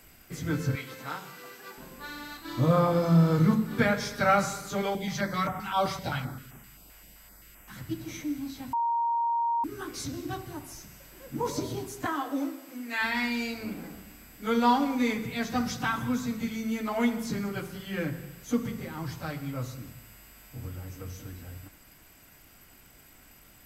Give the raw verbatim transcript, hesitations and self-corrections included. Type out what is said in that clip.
Jetzt wird's recht, ha? Oh, Rupertstraße, Zoologischer Garten, Ausstein. Ach, bitteschön, Herr Schaff. Max-Weber-Platz. Muss ich jetzt da unten? Nein, nur lang nicht. Erst am Stachus in die Linie neunzehn oder vier. So bitte aussteigen lassen. Aber leid, was soll ich